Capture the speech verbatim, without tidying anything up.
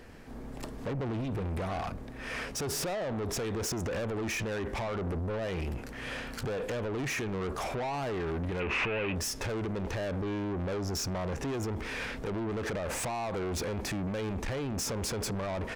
They believe in God. So some would say this is the evolutionary part of the brain, that evolution required, you know, Freud's totem and taboo, and Moses' monotheism, that we would look at our fathers and to maintain some sense of morality,